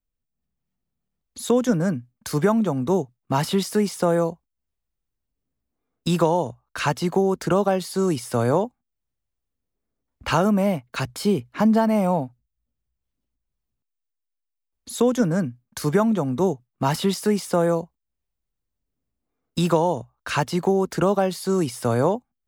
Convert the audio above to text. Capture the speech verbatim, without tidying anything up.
소주는 두 병 정도 마실 수 있어요. 이거 가지고 들어갈 수 있어요? 다음에 같이 한잔해요. 소주는 두 병 정도 마실 수 있어요. 이거 가지고 들어갈 수 있어요?